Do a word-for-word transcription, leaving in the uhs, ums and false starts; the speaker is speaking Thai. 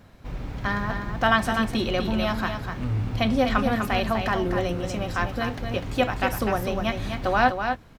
ตารางสถิติอะไรพวกนี้ค่ะแทนที่จะทำให้มันไซส์เท่ากันหรืออะไรอย่างงี้ใช่ไหมคะเพื่อเปรียบเทียบอัตราส่วนอะไรเงี้ยแต่ว่า